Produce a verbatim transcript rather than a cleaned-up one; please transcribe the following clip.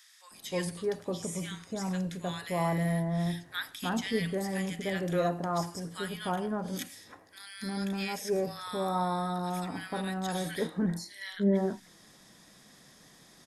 Poi ci Poi sì, ascolto ascolto pochissima pochissima musica musica attuale, attuale, ma anche ma il anche il genere genere musicale della musicale della trap, trap, questo qua, questo io qua, io non, non, non, non non non riesco riesco a a, a farmene una farmene una ragione. ragione. Eh,